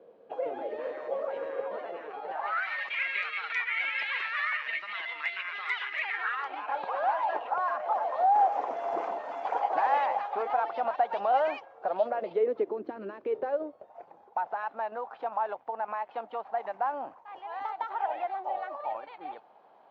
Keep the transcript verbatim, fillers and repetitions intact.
ជួយប្រាប់ខ្ញុំបន្តិចទៅមើលក្រមុំដែលនិយាយនោះជាកូនចាស់ណាគេទៅប្រាសាទណែនោះខ្ញុំឲ្យលោកពុកណែម៉ែខ្ញុំចូលស្ដីដណ្ដឹងតែលើតោះរយយើងឡើងអូយទៀត